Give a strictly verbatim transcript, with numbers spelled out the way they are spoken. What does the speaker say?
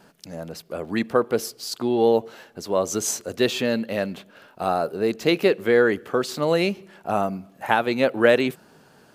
and a, a repurposed school, as well as this edition, and uh, they take it very personally, um, having it ready.